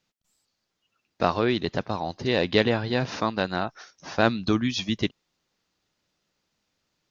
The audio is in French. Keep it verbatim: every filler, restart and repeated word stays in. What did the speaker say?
Par eux, il est apparenté à Galeria Fundana, femme d'Aulus Vitellius.